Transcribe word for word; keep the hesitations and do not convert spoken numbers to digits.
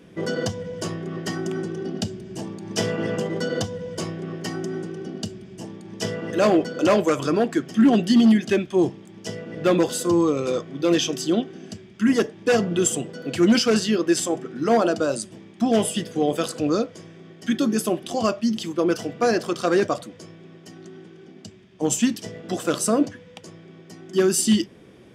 Là on, là, on voit vraiment que plus on diminue le tempo d'un morceau euh, ou d'un échantillon, plus il y a de perte de son. Donc il vaut mieux choisir des samples lents à la base pour ensuite pouvoir en faire ce qu'on veut, plutôt que des samples trop rapides qui vous permettront pas d'être travaillés partout. Ensuite, pour faire simple, il y a aussi